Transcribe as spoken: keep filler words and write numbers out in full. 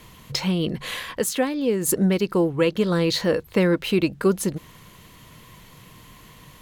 Australia's medical regulator, Therapeutic Goods